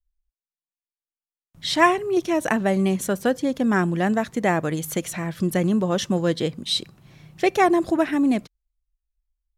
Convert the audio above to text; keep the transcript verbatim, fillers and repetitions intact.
شرم یکی از اولین احساساتیه که معمولاً وقتی درباره سکس حرف میزنیم باهاش مواجه میشیم. فکر کردم خوبه همین ابتدا